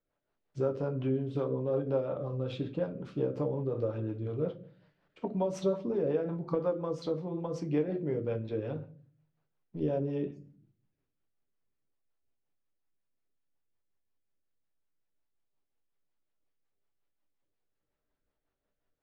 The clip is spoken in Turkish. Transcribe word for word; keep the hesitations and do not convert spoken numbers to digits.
Zaten düğün salonlarıyla anlaşırken fiyata onu da dahil ediyorlar. Çok masraflı ya. Yani bu kadar masraflı olması gerekmiyor bence ya. Yani